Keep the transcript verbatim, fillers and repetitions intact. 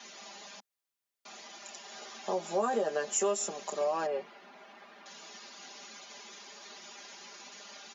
Авария на Тесом крае.